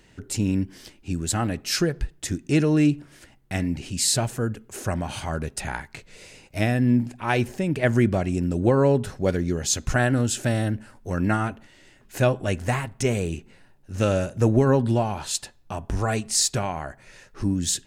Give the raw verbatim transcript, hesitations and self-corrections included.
thirteen, he was on a trip to Italy and he suffered from a heart attack. And I think everybody in the world, whether you're a Sopranos fan or not, felt like that day the, the world lost a bright star whose